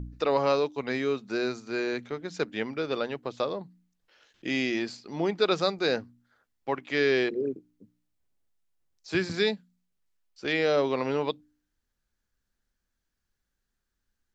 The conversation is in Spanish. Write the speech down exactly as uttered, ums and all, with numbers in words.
He trabajado con ellos desde, creo que septiembre del año pasado. Y es muy interesante porque, sí, sí, sí, sí, eh, con lo mismo